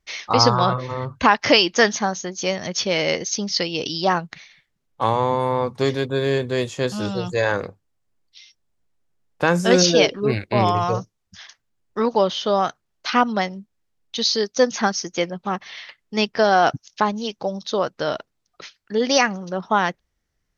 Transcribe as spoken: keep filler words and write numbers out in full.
为什么啊，他可以正常时间，而且薪水也一样？哦，对对对对对，确实是嗯，这样。但而且是，如嗯嗯，你说，果如果说他们就是正常时间的话，那个翻译工作的量的话。